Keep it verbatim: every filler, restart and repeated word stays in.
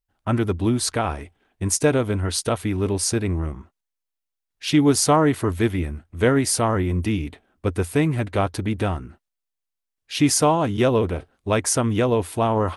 under the blue sky, instead of in her stuffy little sitting room. She was sorry for Vivian, very sorry indeed, but the thing had got to be done. She saw a yellowed, like some yellow flower